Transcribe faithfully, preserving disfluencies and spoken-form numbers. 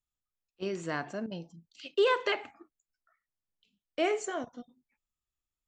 Exatamente. E até exato.